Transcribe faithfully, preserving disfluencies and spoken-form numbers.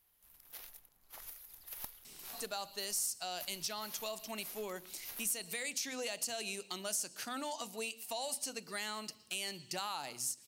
About this uh, in John twelve twenty-four, he said, "Very truly I tell you, unless a kernel of wheat falls to the ground and dies,